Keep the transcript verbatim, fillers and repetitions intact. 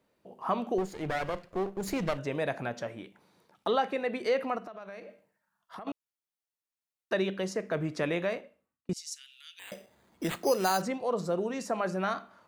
हमको उस इबादत को उसी दर्जे में रखना चाहिए। अल्लाह के नबी एक मरतबा गए, हम तरीके से कभी चले गए, किसी साल ना गए। इसको लाजिम और ज़रूरी समझना